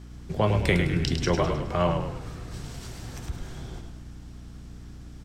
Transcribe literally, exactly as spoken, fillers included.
軍勁唔見咗個銀包